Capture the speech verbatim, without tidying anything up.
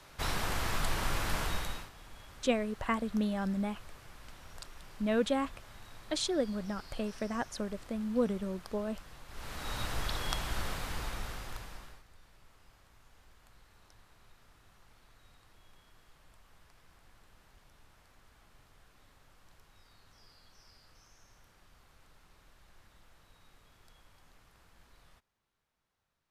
Jerry patted me on the neck. No, Jack, a shilling would not pay for that sort of thing, would it, old boy?